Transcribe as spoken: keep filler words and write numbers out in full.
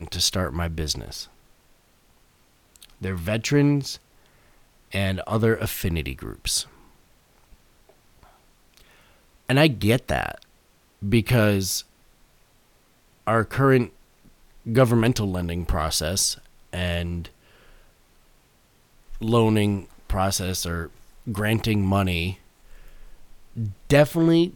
to start my business. They're veterans and other affinity groups. And I get that because our current governmental lending process and loaning process or granting money definitely